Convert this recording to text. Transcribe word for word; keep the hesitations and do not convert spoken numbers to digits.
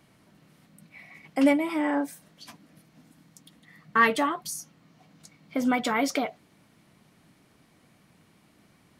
And then I have eye drops, because my eyes get